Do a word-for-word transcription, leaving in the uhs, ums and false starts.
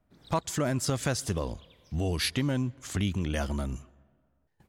Podfluencer Festival, wo Stimmen fliegen lernen.